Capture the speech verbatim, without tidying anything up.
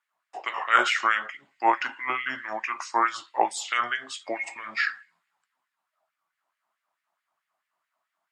for the highest ranking, particularly noted for his outstanding sportsmanship.